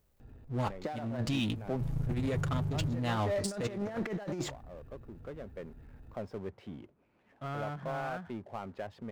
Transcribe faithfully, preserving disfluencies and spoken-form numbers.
ว่ายินดีผมเรียก accomplish now นอนเชนยังก็ได้ดีก็คือก็ยังเป็น conservative แล้วก็ตีความ judgment